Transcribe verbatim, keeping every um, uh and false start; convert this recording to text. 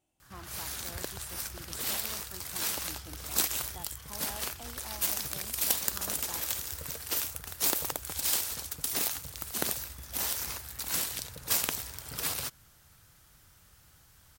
Contact Dorothy Sixty to schedule a free consultation today. That's hello A L M A dot com slash